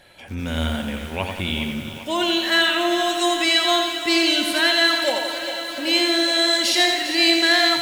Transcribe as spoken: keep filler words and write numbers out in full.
الرحمن الرحيم قل أعوذ برب الفلق من شر ما